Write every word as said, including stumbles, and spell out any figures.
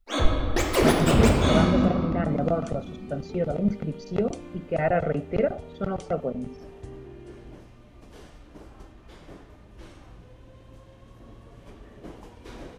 Van determinar llavors la suspensió de la inscripció i que ara reitera són els següents.